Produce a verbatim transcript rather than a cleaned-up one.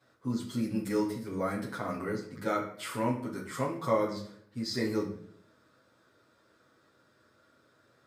who's pleading guilty to lying to Congress. You got Trump with the Trump cards. He's saying he'll